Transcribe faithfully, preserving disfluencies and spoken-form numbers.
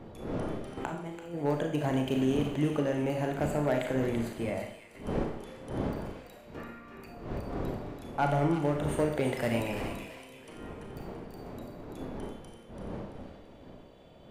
अब मैंने वाटर दिखाने के लिए ब्लू कलर में हल्का सा वाइट कलर यूज़ किया है। अब हम वाटरफॉल पेंट करेंगे।